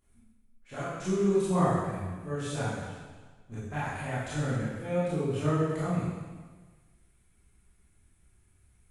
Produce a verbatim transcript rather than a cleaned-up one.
Shot true to its mark and first sight, with back half turned and failed to observe it coming.